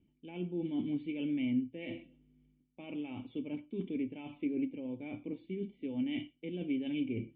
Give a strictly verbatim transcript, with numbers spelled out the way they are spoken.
L'album musicalmente parla soprattutto di traffico di droga, prostituzione e la vita nel ghetto.